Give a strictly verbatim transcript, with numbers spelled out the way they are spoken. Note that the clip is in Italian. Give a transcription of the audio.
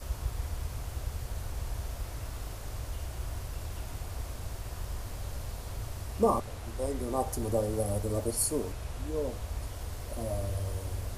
Ma dipende un attimo dal- dalla persona. Io eh,